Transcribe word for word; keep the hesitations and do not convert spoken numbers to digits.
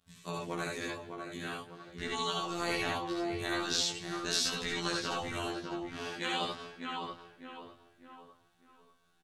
Uh, what I did, you know, people know who I am, you know, there's, there's some people that don't know, you know, you know, you know.